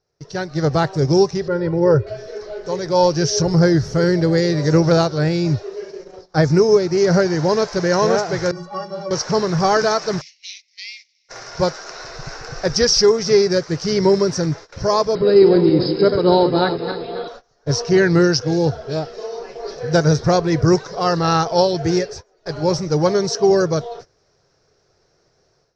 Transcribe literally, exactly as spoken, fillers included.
You can't give it back to the goalkeeper anymore. Donegal just somehow found a way to get over that line. I've no idea how they won it, to be honest, yeah. because Armagh was coming hard at them. But it just shows you that the key moments, and probably when you strip it all back, is Kieran Moore's goal. Yeah. That has probably broke Armagh, albeit it wasn't the winning score, but